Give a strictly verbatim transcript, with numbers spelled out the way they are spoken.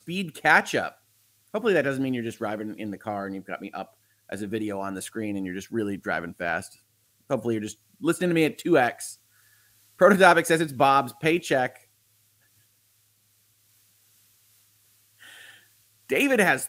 speed catch-up. Hopefully that doesn't mean you're just driving in the car and you've got me up as a video on the screen and you're just really driving fast. Hopefully you're just listening to me at two X. Prototopic says it's Bob's paycheck. David has